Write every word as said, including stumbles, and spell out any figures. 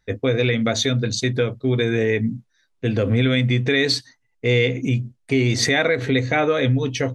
después de la invasión del siete de octubre de, del dos mil veintitrés, eh, y que se ha reflejado en muchos